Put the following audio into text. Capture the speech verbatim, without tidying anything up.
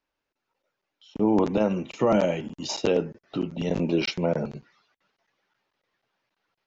“So then try,” he said to the Englishman.